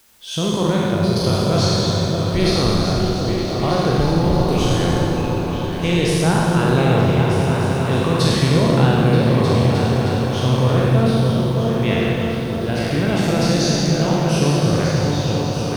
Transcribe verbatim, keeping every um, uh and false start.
Son correctas estas frases. Empieza a avanzar. Ahora te pongo otros ejemplos. Él está al lado mío. El coche giró alrededor mío. ¿Son correctas? Bien. Las primeras frases no son correctas.